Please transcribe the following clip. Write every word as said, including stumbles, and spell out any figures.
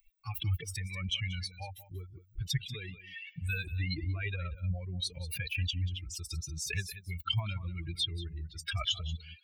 after fifteen loan tuners off with particularly the, the later models of fat transfer management systems, as, as we've kind of alluded to already and just touched on.